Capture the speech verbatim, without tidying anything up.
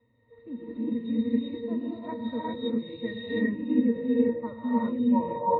Please reduce the structural resolution to reveal how easy it was.